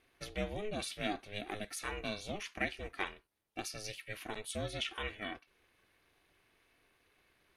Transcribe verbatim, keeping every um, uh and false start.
Es ist bewundernswert, wie Alexander so sprechen kann, dass er sich wie Französisch anhört.